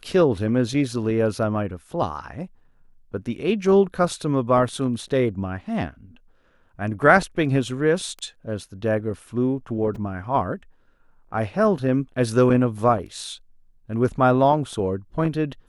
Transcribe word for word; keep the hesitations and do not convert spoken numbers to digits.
killed him as easily as I might a fly, but the age-old custom of Barsoom stayed my hand, and grasping his wrist as the dagger flew toward my heart, I held him as though in a vice, and with my long sword pointed